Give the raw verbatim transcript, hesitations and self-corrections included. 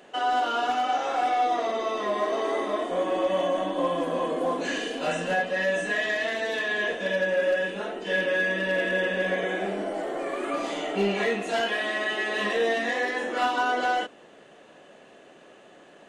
من سر